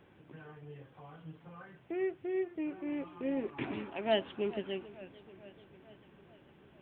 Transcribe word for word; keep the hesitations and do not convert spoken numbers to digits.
I got a screen physics.